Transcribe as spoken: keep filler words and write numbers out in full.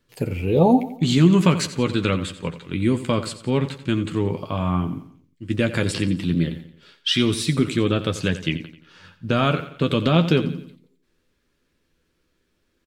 Rău? Eu nu fac sport de dragul sportului. Eu fac sport pentru a vedea care sunt limitele mele. Și eu sigur că eu odată să le ating. Dar, totodată,